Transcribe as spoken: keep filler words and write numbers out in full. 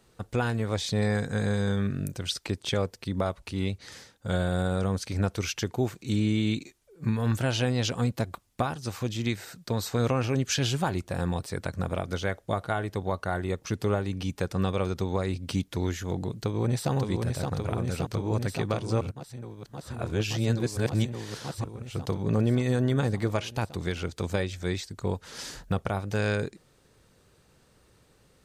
na planie właśnie y, te wszystkie ciotki, babki y, romskich naturszczyków i mam wrażenie, że oni tak bardzo wchodzili w tą swoją rolę, że oni przeżywali te emocje tak naprawdę, że jak płakali, to płakali, jak przytulali Gitę, to naprawdę to była ich Gituś, w ogóle. To było niesamowite, to było tak naprawdę, że to było takie bardzo a wiesz, że to no nie, nie mają takiego warsztatu, wiesz, że w to wejść, wyjść, tylko naprawdę